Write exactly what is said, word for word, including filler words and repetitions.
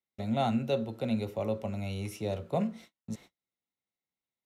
சரிங்களா? அந்த புக்க நீங்க ஃபாலோ பண்ணுங்க. ஈஸியா இருக்கும்.